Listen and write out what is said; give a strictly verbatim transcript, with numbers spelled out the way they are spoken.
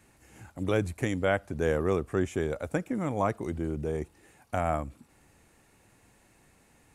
I'm glad you came back today. I really appreciate it. I think you're going to like what we do today. Um,